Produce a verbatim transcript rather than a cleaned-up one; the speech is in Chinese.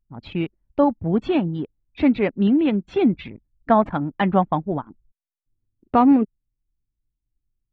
小区都不建议，甚至明令禁止高层安装防护网。保姆